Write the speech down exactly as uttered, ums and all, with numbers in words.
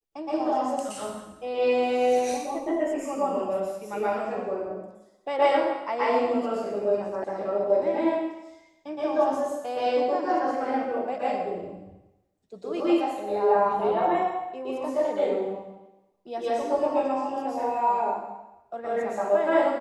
Entonces, eh, son potentes psicólogos, si mal no recuerdo. Pero hay números que tú puedes hacer que no lo puedes tener. Entonces, eh, tú cantas, por ejemplo, B uno. Tú te ubicas en la regla B y buscas el uno. Y así como que más o menos se va organizando.